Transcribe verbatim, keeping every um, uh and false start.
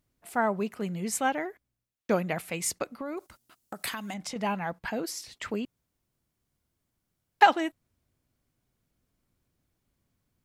for our weekly newsletter, joined our Facebook group, or commented on our post, tweet? Well, it